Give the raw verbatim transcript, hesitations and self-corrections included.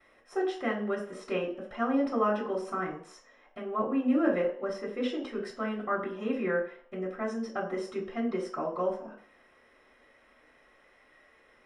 Such then was the state of paleontological science, and what we knew of it was sufficient to explain our behavior in the presence of this stupendous Golgotha.